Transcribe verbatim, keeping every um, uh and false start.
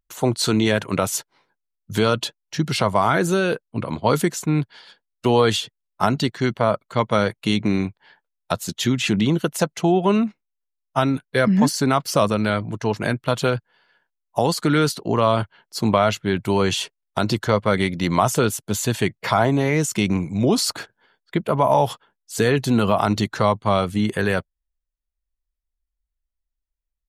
funktioniert. Und das wird typischerweise und am häufigsten durch Antikörper Körper gegen Acetylcholinrezeptoren an der mhm. Postsynapse, also an der motorischen Endplatte, ausgelöst oder zum Beispiel durch Antikörper gegen die Muscle-Specific Kinase, gegen M U S C. Es gibt aber auch seltenere Antikörper wie L R